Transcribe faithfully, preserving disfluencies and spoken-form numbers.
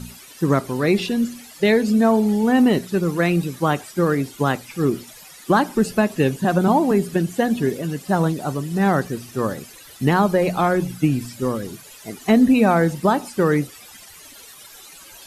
To reparations, there's no limit to the range of Black stories, Black truths. Black perspectives haven't always been centered in the telling of America's story. Now they are the story. And N P R's Black Stories